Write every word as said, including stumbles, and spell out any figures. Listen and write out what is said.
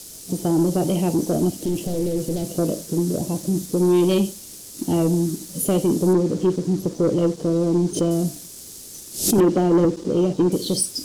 the farmers, like they haven't got enough control over their products and what happens to them really. Um, so I think the more that people can support local and uh, you know, buy locally, I think it's just